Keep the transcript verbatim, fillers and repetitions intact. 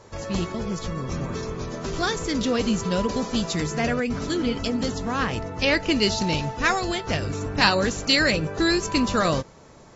Vehicle history report. Plus, enjoy these notable features that are included in this ride: air conditioning, power windows, power steering, cruise control.